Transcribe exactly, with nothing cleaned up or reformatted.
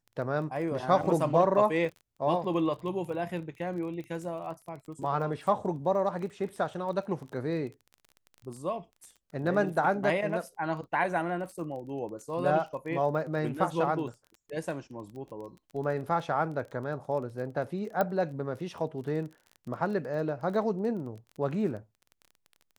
تمام، ايوه مش يعني انا هخرج مثلا بروح بره. كافيه اه، بطلب اللي اطلبه، في الاخر بكام يقول لي كذا، ادفع الفلوس ما انا مش وخلاص. هخرج بره اروح اجيب شيبسي عشان اقعد اكله في الكافيه. بالظبط. ما هي انما دي انت الفكره، ما عندك هي إن... نفس، انا كنت عايز اعملها نفس الموضوع، بس هو ده مش لا، ما كافيه. هو ما, ما والناس ينفعش برضه عندك. السياسه مش مظبوطه برضه. وما ينفعش عندك كمان خالص، ده انت في قبلك بما فيش خطوتين محل بقالة هاجي اخد منه واجيلك.